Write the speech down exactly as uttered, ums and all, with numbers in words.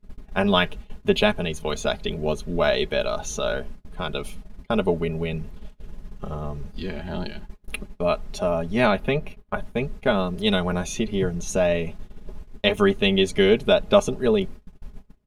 And like the Japanese voice acting was way better, so kind of kind of a win-win. Um, yeah, hell yeah. But uh, yeah, I think I think um, you know, when I sit here and say everything is good, that doesn't really